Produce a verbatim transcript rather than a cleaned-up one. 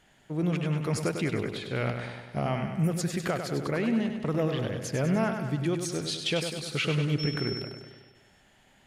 Вынужден констатировать, нацификация Украины продолжается, и она ведется сейчас совершенно неприкрыто.